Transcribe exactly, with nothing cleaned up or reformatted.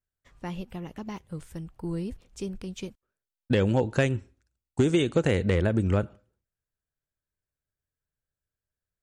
Và hẹn gặp lại các bạn ở phần cuối trên kênh Chuyện. Để ủng hộ kênh, quý vị có thể để lại bình luận